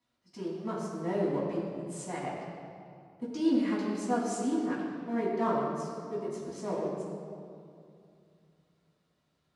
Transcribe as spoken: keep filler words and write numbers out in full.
The Dean must know what people had said. The Dean had himself seen that horrid dance with its results.